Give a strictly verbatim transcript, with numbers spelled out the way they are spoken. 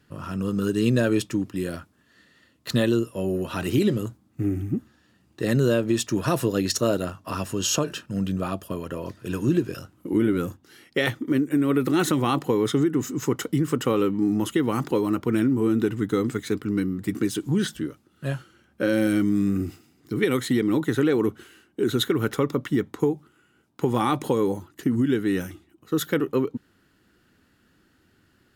og har noget med. Det ene er, hvis du bliver knaldet og har det hele med. Mm-hmm. Det andet er, hvis du har fået registreret dig og har fået solgt nogle af dine vareprøver deroppe, eller udleveret. Udleveret. Ja, men når det drejer sig om vareprøver, så vil du få indfortolde måske vareprøverne på en anden måde, end det du vil gøre for eksempel med dit bedste udstyr. Ja. Øhm, så vil jeg nok sige, jamen okay, så laver du, så skal du have toldpapir på, på vareprøver til udlevering. Og så skal du...